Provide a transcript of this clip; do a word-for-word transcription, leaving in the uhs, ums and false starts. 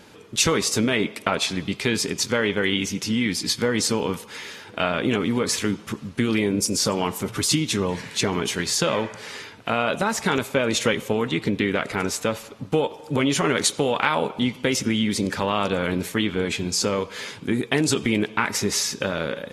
choice to make, actually, because it's very, very easy to use. It's very sort of, uh, you know, it works through booleans and so on for procedural geometry. So uh, that's kind of fairly straightforward. You can do that kind of stuff. But when you're trying to export out, you're basically using Collada in the free version. So it ends up being axis uh,